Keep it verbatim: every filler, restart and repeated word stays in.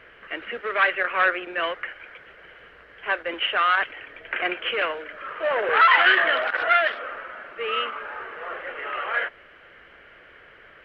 and Supervisor Harvey Milk have been shot and killed. Oh, Jesus Christ! The